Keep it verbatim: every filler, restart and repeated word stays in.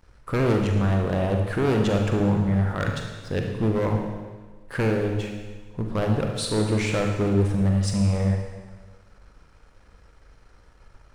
"Courage, my lad, courage ought to warm your heart," said Quirrell. "Courage," replied the soldier sharply with a menacing air.